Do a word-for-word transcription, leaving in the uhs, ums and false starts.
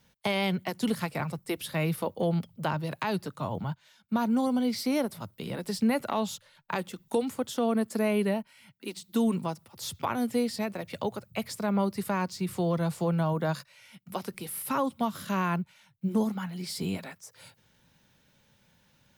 En natuurlijk ga ik je een aantal tips geven om daar weer uit te komen. Maar normaliseer het wat meer. Het is net als uit je comfortzone treden. Iets doen wat, wat spannend is. Hè. Daar heb je ook wat extra motivatie voor, uh, voor nodig. Wat een keer fout mag gaan. Normaliseer het.